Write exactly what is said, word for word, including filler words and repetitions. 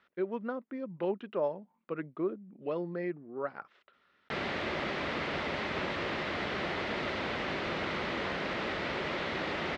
It will not be a boat at all, but a good, well-made raft.